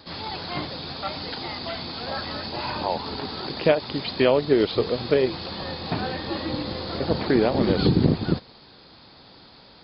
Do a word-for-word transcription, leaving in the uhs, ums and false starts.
Wow. The cat keeps the alligator so at bay. Look how pretty that one is.